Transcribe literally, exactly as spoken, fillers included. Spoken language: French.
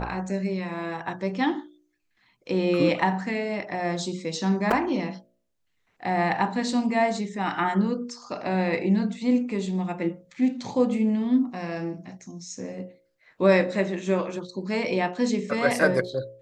atterri à, à Pékin. Et Cool. après, euh, j'ai fait Shanghai. Euh, après Shanghai, j'ai fait un, un autre, euh, une autre ville que je me rappelle plus trop du nom. Euh, attends, c'est... Ouais, bref, je, je retrouverai. Et après, j'ai fait... euh, Ambassade.